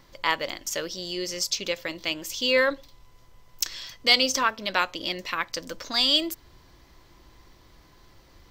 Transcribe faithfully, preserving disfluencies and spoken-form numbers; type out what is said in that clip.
evidence. So he uses two different things here. Then he's talking about the impact of the planes.